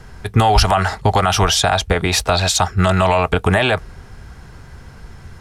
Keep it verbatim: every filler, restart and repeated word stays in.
nyt nousevan kokonaisuudessa S and P viisisataa noin nolla pilkku neljä